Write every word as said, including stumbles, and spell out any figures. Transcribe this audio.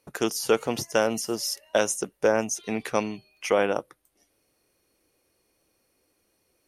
difficult circumstances as the band's income dried up.